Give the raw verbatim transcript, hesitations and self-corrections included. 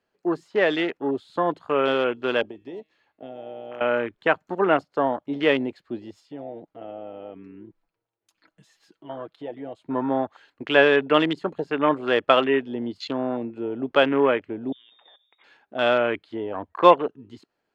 Aussi aller au centre, heu, de la BD, heu, car pour l'instant, il y a une exposition, hem, s en qui a lieu en ce moment. Donc la dans l'émission précédente, je vous avais parlé de l'émission de Lupano avec le loup, heu, qui est encore dis